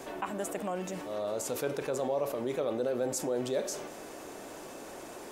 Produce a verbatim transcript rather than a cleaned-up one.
احدث تكنولوجيا. آه سافرت كذا مره في امريكا، عندنا ايفنت اسمه ام جي اكس.